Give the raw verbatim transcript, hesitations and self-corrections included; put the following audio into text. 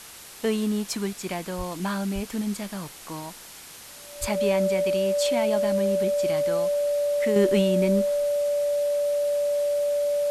의인이 죽을지라도 마음에 두는 자가 없고 자비한 자들이 취하여감을 입을지라도 그 의인은